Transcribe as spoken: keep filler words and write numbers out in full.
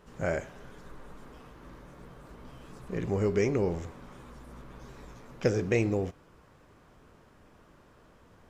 É. Ele morreu bem novo. Quer dizer, bem novo.